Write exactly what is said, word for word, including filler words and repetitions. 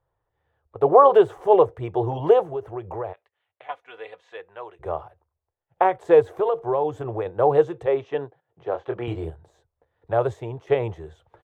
But the world is full of people who live with regret after they have said no to God. Acts says Philip rose and went, no hesitation, just obedience. Now the scene changes.